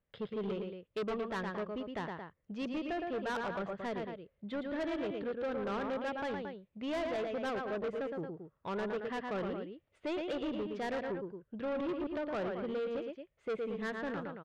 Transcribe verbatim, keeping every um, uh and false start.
ଖିସିଲେ ଏବଂ ତାଙ୍କ ପିତା ଜୀବିତ ଥିବା ଅବସ୍ଥାରେ ଯୁଦ୍ଧରେ ନେତୃତ୍ୱ ନ ନେବା ପାଇଁ ଦିଆଯାଇଥିବା ଉପଦେଶକୁ ଅଣଦେଖା କରି ସେ ଏହି ବିଚାରକୁ ଦୃଢ଼ୀଭୂତ କରିଥିଲେ ଯେ ସେ ସିଂହାସନ